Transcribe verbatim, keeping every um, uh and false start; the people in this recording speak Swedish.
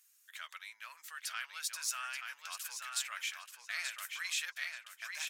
A company known for timeless design, thoughtful construction, and free shipping. And that